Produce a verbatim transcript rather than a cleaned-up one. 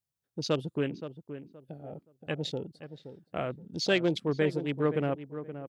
the subsequent subsequent uh, episodes. Uh, the segments were basically broken up